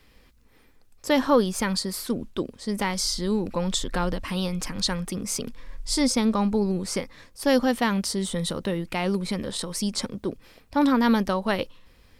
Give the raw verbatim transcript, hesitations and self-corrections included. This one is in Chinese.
最后一项是速度，是在十五公尺高的攀岩墙上进行，事先公布路线，所以会非常吃选手对于该路线的熟悉程度。通常他们都会